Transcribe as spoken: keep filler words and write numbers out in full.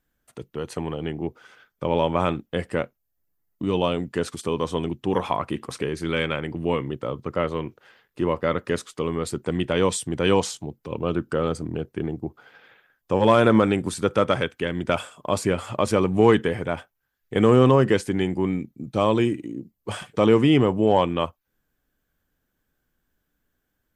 että semmoinen niin kuin, tavallaan vähän ehkä jollain keskustelutasolla niin kuin turhaakin, koska ei sille enää niin kuin voi mitään. Totta kai se on kiva käydä keskustelua myös, että mitä jos, mitä jos, mutta mä tykkään yleensä miettiä niin kuin, tavallaan enemmän niin kuin sitä tätä hetkeä, mitä asia, asialle voi tehdä. Ja noi on oikeasti, niin kuin, tämä oli, tämä oli jo viime vuonna,